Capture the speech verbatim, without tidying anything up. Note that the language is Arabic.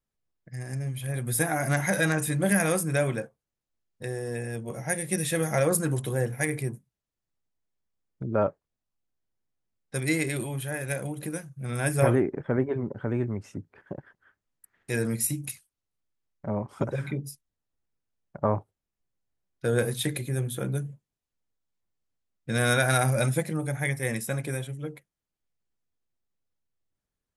انا مش عارف، بس انا انا ح- انا في دماغي على وزن دولة. أه حاجة كده شبه على وزن البرتغال، حاجة كده. لا. طب ايه ايه مش عارف، لا اقول كده، انا عايز اعرف. خليج خليج الم... خليج المكسيك. كده المكسيك؟ اه. متأكد؟ اه. طب تشيك كده من السؤال ده. يعني انا لا انا انا فاكر انه كان حاجة تاني، استنى كده اشوف لك.